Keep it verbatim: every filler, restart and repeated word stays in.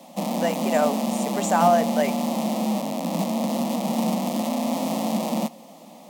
like, you know, super solid, like,